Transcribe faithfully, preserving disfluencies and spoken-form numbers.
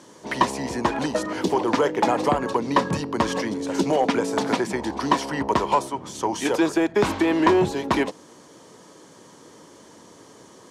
P Cs in at least. For the record, not drowning but knee deep in the streams. More blessings, cause they say the dream's free, but the hustle so separate. Jetzt ist es Music.